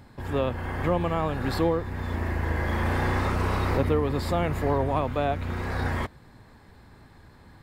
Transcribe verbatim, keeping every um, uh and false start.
The Drummond Island Resort that there was a sign for a while back.